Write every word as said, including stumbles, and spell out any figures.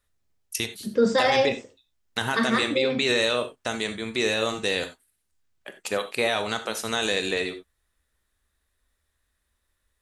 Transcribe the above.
Sí, Tú también vi, sabes, ajá, ajá, también vi un dime. video, también vi un video donde creo que a una persona le, le dio